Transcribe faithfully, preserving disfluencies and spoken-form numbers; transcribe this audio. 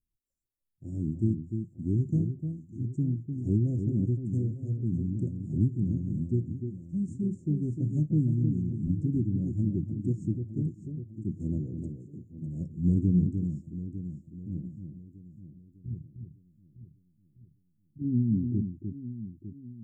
아 이게 뇌가 좀 달라서 이렇게 하고 있는 게 아니구나. 이게 현실 속에서 하고 있는 일들이구나 하는 걸 느꼈을 때 좀 변화가 오는 거죠. 아 내게 내게 내게 음. 음. 음. 음.